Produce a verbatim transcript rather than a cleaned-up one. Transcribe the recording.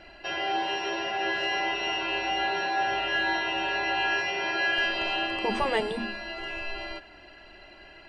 Coucou Manu.